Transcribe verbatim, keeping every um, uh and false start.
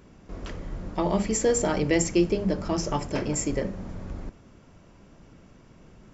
our officers are investigating the cause of the incident